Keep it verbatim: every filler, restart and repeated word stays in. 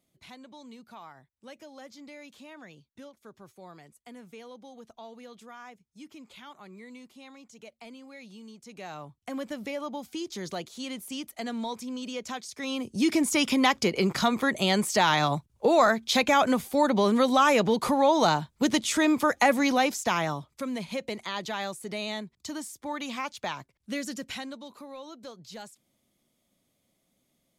Dependable new car. Like a legendary Camry, built for performance and available with all-wheel drive, you can count on your new Camry to get anywhere you need to go. And with available features like heated seats and a multimedia touchscreen, you can stay connected in comfort and style. Or check out an affordable and reliable Corolla with a trim for every lifestyle. From the hip and agile sedan to the sporty hatchback, there's a dependable Corolla built just